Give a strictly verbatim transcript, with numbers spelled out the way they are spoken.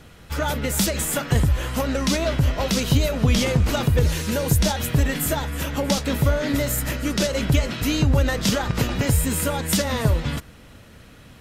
Proud to say something on the real, over here we ain't bluffing. No stops to the top, oh I confirm this, you better get D when I drop. This is our town.